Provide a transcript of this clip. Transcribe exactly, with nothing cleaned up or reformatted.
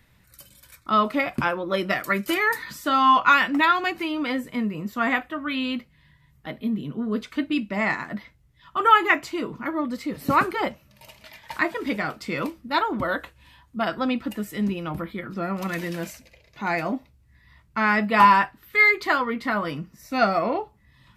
Okay, I will lay that right there. So uh, now my theme is ending. So I have to read an ending, ooh, which could be bad. Oh no, I got two. I rolled a two, so I'm good. I can pick out two. That'll work. But let me put this ending over here, so I don't want it in this pile. I've got fairy tale retelling. So